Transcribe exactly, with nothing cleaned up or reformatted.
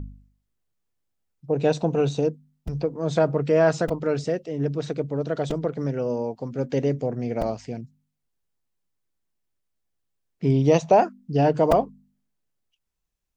¿Por qué has comprado el set? Ento- O sea, ¿por qué has comprado el set? Y le he puesto que por otra ocasión porque me lo compró Tere por mi graduación. Y ya está, ya he acabado.